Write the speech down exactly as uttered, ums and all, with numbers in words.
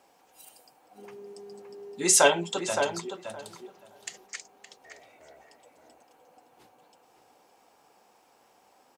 Devi stare molto attento, devi stare molto attento.